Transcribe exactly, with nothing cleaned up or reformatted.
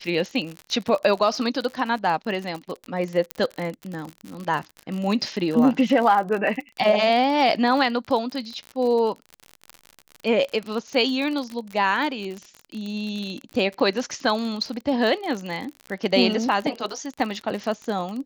assim. Tipo, eu gosto muito do Canadá, por exemplo, mas é tão... É, não, não dá. É muito frio lá. Muito gelado, né? É, não, é no ponto de, tipo... É, é você ir nos lugares e ter coisas que são subterrâneas, né? Porque daí Sim. eles fazem todo o sistema de qualificação